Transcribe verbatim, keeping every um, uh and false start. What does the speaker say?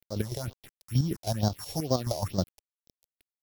Lenker, die eine hervorragende Ausschlag